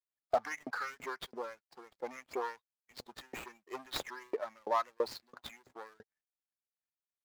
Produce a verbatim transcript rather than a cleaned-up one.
a big encourager to the to the financial institution industry. Um, a lot of us look to you for